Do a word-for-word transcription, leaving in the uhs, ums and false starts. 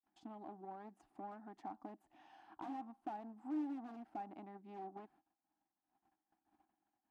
awards for her chocolates. I have a fun, really, really fun interview with